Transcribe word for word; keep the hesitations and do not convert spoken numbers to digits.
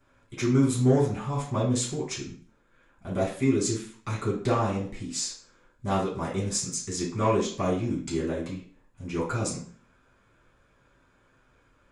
It removes more than half my misfortune, and I feel as if I could die in peace, now that my innocence is acknowledged by you, dear lady, and your cousin.